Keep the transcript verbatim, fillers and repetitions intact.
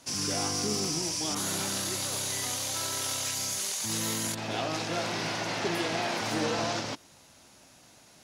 Satu rumah ada yang